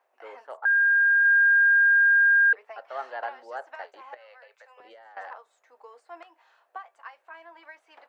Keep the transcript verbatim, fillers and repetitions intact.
tuh soal atau anggaran buat K I P K I P kuliah.